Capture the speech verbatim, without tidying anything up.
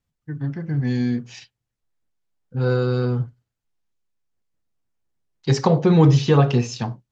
Euh, Est-ce qu'on peut modifier la question?